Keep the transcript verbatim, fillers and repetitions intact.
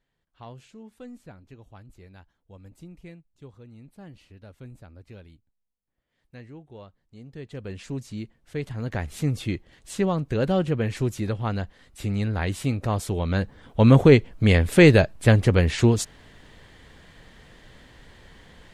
好书分享这个环节呢，我们今天就和您暂时的分享到这里。那如果您对这本书籍非常的感兴趣，希望得到这本书籍的话呢，请您来信告诉我们，我们会免费的将这本书